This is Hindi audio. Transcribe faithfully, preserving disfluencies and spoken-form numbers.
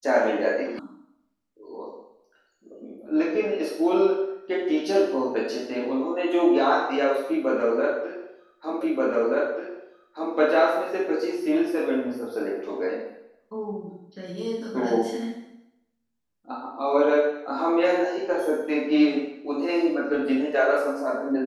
चाय मिल जाती थी। लेकिन स्कूल के टीचर बहुत अच्छे थे, उन्होंने जो ज्ञान दिया उसकी बदौलत हम की बदौलत हम पचास में से पच्चीस सिविल सर्वेंट में सब सेलेक्ट हो गए। ओह! चलिए ये तो तो बड़ा अच्छा है। अ, और हम यह नहीं कह सकते कि उन्हें ही मतलब जिन्हें ज्यादा संसाधन मिल